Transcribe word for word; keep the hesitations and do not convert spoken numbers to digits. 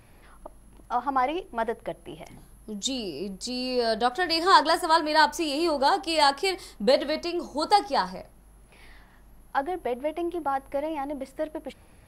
हमारी मदद करती है। जी जी डॉक्टर नेहा, अगला सवाल मेरा आपसे यही होगा कि आखिर बेड वेटिंग होता क्या है? अगर बेड वेटिंग की बात करें यानी बिस्तर पे